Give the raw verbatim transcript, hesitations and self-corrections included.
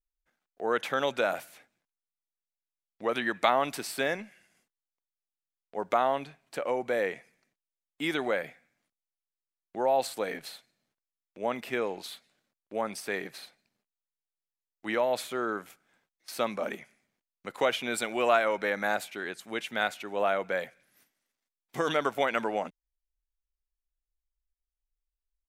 or eternal death. Whether you're bound to sin or bound to obey, either way, we're all slaves. One kills, one saves. We all serve somebody. The question isn't, will I obey a master? It's, which master will I obey? But remember point number one.